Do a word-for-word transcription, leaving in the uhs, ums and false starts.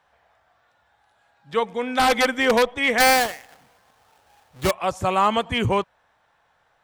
जो गुंडागिर्दी होती है, जो असलामती होती